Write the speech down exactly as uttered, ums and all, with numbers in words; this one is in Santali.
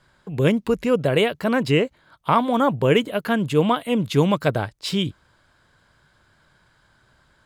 ᱵᱟᱹᱧ ᱯᱟᱹᱛᱭᱟᱹᱣ ᱫᱟᱲᱮᱭᱟᱜ ᱠᱟᱱᱟ ᱡᱮ ᱟᱢ ᱚᱱᱟ ᱵᱟᱹᱲᱤᱡ ᱟᱠᱟᱱ ᱡᱚᱢᱟᱜ ᱮᱢ ᱡᱚᱢ ᱟᱠᱟᱫᱟ ᱾ ᱪᱷᱤ !